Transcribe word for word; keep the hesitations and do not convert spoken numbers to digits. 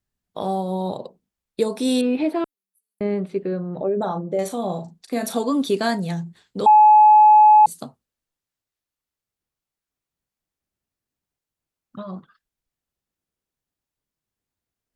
어 여기 회사는 지금 얼마 안 돼서 그냥 적응 기간이야. 너 있어? 어.